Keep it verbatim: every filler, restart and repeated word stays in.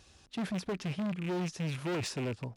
Chief Inspector Heat raised his voice a little.